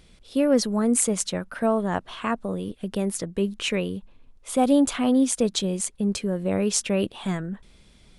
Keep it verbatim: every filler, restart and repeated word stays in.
Here was one sister curled up happily against a big tree, setting tiny stitches into a very straight hem.